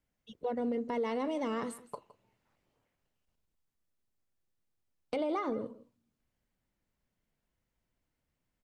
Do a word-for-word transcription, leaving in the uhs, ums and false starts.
Y cuando me empalaga me da asco. El helado.